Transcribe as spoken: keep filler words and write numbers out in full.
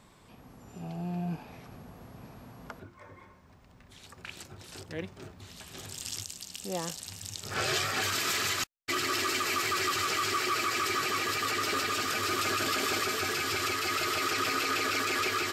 Uh, ready? Yeah.